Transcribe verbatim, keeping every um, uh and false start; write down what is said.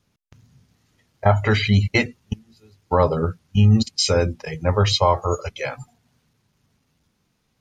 After she hit Eames' brother, Eames said they never saw her again.